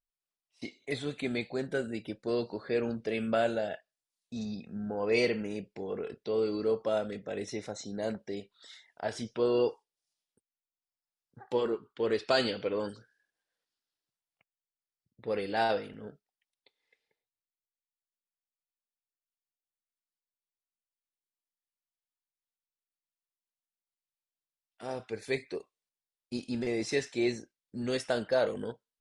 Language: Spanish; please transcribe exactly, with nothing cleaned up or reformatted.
Sí, eso que me cuentas de que puedo coger un tren bala y moverme por toda Europa me parece fascinante. Así puedo, por, por España, perdón, por el AVE, ¿no? Ah, perfecto. Y, y me decías que es, no es tan caro, ¿no?